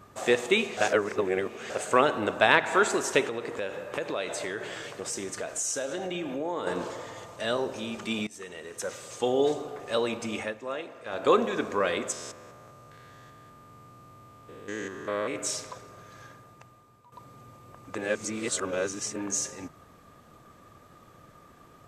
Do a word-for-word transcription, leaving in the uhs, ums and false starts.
fifty, the front and the back. First, let's take a look at the headlights here. You'll see it's got seventy-one L E Ds in it. It's a full L E D headlight. Uh, go ahead and do the brights. Brights. The Nevzius Ramazisins in